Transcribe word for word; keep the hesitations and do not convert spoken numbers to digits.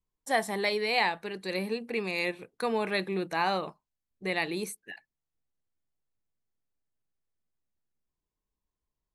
O sea, esa es la idea, pero tú eres el primer como reclutado de la lista.